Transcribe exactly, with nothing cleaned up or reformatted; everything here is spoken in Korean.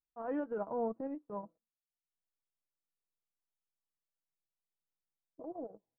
아, 알려주라. 어, 재밌어. 오.